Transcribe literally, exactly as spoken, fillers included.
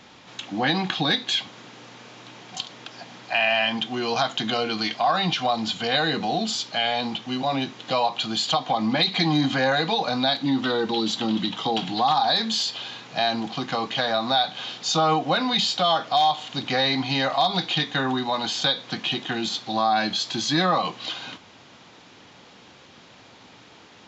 when clicked, and we will have to go to the orange one's variables, and we want to go up to this top one, make a new variable, and that new variable is going to be called lives, and we'll click OK on that. So when we start off the game here on the kicker, we want to set the kicker's lives to zero.